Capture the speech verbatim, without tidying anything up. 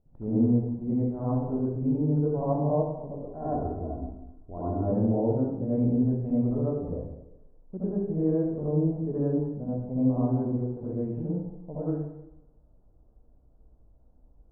James being accounted as being in the farmhouse of Abraham, one night Morgan lay in the chamber of death, with the fears of incidents that came under the observation of others.